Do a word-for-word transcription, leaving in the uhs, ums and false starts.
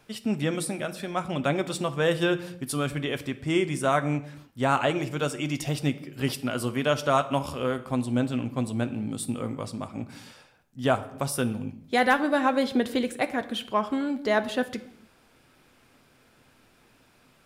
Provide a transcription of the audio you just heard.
wir müssen ganz viel machen. Und dann gibt es noch welche, wie zum Beispiel die F D P, die sagen, ja, eigentlich wird das eh die Technik richten. Also weder Staat noch äh, Konsumentinnen und Konsumenten müssen irgendwas machen. Ja, was denn nun? Ja, darüber habe ich mit Felix Eckert gesprochen. Der beschäftigt